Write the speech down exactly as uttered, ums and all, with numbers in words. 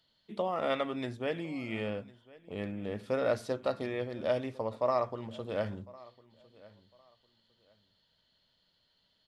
طبعا انا بالنسبه لي آه، الفرقه الاساسيه بتاعتي اللي هي الاهلي، فبتفرج على كل ماتشات الاهلي.